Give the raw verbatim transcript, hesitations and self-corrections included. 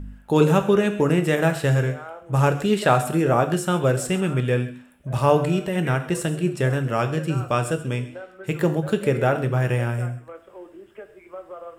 कोल्हापुर ऐं पुणे जहिड़ा शहर भारतीय शास्त्रीय राॻ सां वरिसे में मिलियल भावगीत ऐं नाट्य संगीत जहिड़नि राॻ जी हिफ़ाज़त में हिकु मुख्य किरदार निभाए रहिया आहिनि।